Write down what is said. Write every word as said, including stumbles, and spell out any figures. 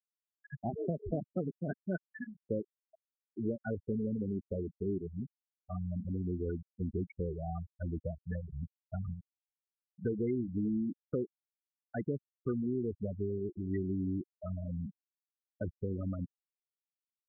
But yeah, I was saying one of the new started dating. Um, I mean, we were engaged for a while. I was off dating. Um, the way we, so I guess for me, it was never really um, a thing on my